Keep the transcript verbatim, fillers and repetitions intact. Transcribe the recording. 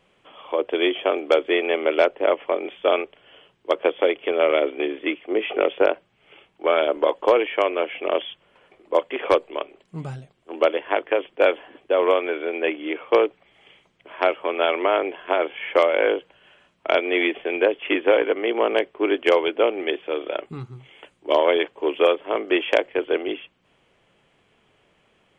خاطرشان به ذهن ملت افغانستان و کسایی که اینا را از نزدیک میشناسه و با کارشان آشناست باقی خواهد ماند. بله. بله هر کس در دوران زندگی خود، هر هنرمند، هر شاعر، هر نویسنده چیزهایی را میمانه کور جاودان میسازم و آقای کوزاد هم به شک از امیش